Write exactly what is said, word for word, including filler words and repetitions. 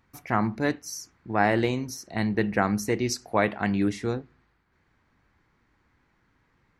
trumpets, violins and the drum set is quite unusual.